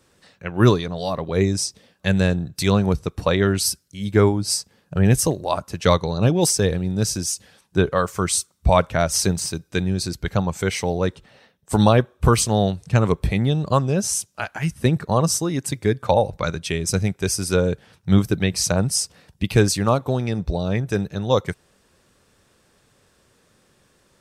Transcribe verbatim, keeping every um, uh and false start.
and really in a lot of ways. And then dealing with the players' egos. I mean, it's a lot to juggle. And I will say, I mean, this is the, our first podcast since it, the news has become official. Like, from my personal kind of opinion on this, I, I think, honestly, it's a good call by the Jays. I think this is a move that makes sense because you're not going in blind. And, and look, if